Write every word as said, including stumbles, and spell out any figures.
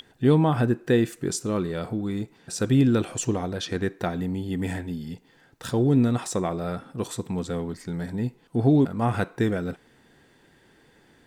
اليوم معهد التايف بأستراليا هو سبيل للحصول على شهادات تعليمية مهنية تخولنا نحصل على رخصة مزاولة المهنة، وهو معهد تابع